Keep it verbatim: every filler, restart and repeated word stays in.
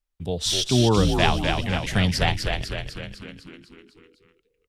store of value, value transacting.